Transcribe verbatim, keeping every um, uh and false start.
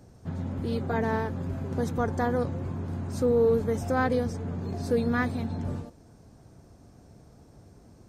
y para pues portar sus vestuarios, su imagen.